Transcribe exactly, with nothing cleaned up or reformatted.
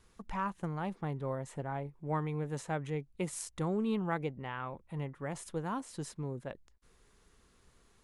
"Your path in life, my Dora," said I, warming with the subject, "is stony and rugged now, and it rests with us to smooth it."